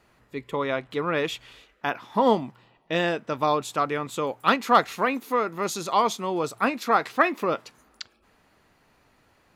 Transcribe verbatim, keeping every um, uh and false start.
Viktoria Gimmerich at home at the Waldstadion. So Eintracht Frankfurt versus Arsenal was Eintracht Frankfurt.